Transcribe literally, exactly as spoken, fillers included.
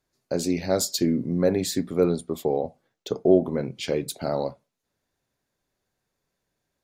as he has to many supervillains before, to augment Shade's power.